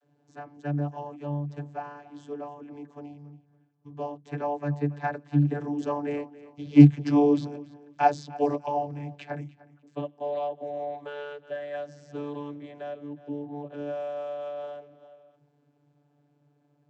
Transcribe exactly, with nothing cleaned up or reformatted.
زمزم آیات وحی زلال می‌کنیم با تلاوت ترتیل روزانه یک جزء از قرآن کریم. فقرأوا ما تيسر من القرآن